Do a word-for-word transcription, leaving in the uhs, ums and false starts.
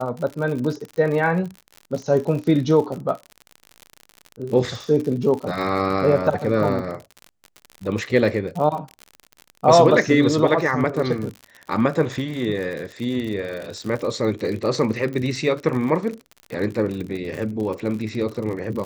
باتمان الجزء الثاني يعني، بس هيكون فيه الجوكر بقى، اوف شخصية الجوكر هي آه ده بتاعت كده، الكوميك. ده مشكلة كده. اه بس اه بقول لك بس ايه بس بيقولوا بقول لك ايه حصل عامة مشاكل. عامة في في سمعت اصلا، انت انت اصلا بتحب دي سي اكتر من مارفل؟ يعني انت من اللي بيحبوا افلام دي سي اكتر ما بيحبوا